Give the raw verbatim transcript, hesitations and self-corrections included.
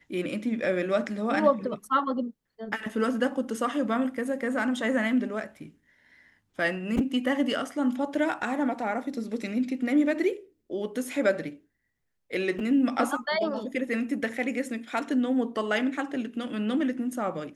يعني انت بيبقى الوقت اللي هو انا ايوه، في بتبقى الوقت صعبة جدا بجد. انا في الوقت ده كنت صاحي وبعمل كذا كذا، انا مش عايزه انام دلوقتي. فان انت تاخدي اصلا فتره على ما تعرفي تظبطي ان انت تنامي بدري وتصحي بدري، الاتنين اصلا مع بعض، صدقني، فكره ان انت تدخلي جسمك في حاله النوم وتطلعيه من حاله الاتنو- النوم، الاتنين صعبين.